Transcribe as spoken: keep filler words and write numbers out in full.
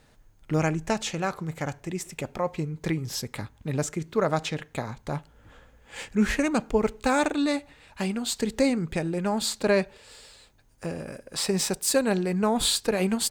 L'oralità ce l'ha come caratteristica propria intrinseca, nella scrittura va cercata, riusciremo a portarle ai nostri tempi, alle nostre eh, sensazioni, alle nostre, ai nostri